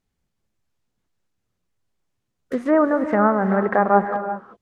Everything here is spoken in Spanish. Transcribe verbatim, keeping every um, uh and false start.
Ese uno que se llama Manuel Carrasco.